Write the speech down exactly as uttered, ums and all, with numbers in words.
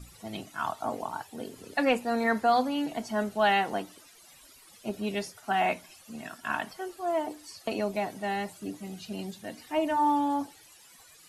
thinning out a lot lately. Okay, so when you're building a template, like if you just click, you know, add template, you'll get this. You can change the title.